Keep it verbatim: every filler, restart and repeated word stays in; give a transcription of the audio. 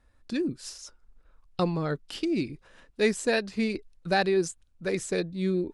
Deuce. A marquis. They said he... That is, they said you